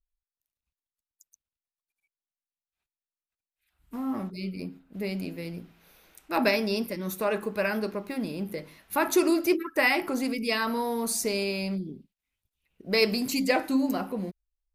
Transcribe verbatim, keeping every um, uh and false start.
Ah, vedi, vedi, vedi. Vabbè, niente, non sto recuperando proprio niente. Faccio l'ultima a te, così vediamo se... Beh, vinci già tu, ma comunque...